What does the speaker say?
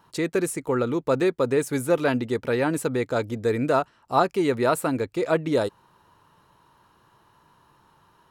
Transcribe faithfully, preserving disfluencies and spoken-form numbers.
ಚೇತರಿಸಿಕೊಳ್ಳಲು ಪದೇ ಪದೇ ಸ್ವಿಟ್ಜರ್ಲ್ಯಾಂಡಿಗೆ ಪ್ರಯಾಣಿಸಬೇಕಾಗಿದ್ದರಿಂದ ಆಕೆಯ ವ್ಯಾಸಂಗಕ್ಕೆ ಅಡ್ಡಿಯಾಯಿತು.